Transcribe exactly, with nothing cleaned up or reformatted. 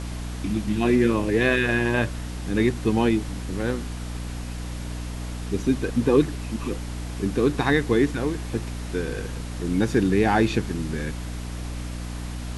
يجيب ميه، ياه انا جبت ميه، انت فاهم. بس انت انت قلت انت, انت قلت حاجه كويسه قوي في حته، آه، الناس اللي هي عايشه في ال-